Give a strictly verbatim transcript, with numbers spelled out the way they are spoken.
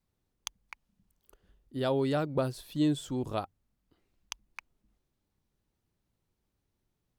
Yau yagbas fiin sura.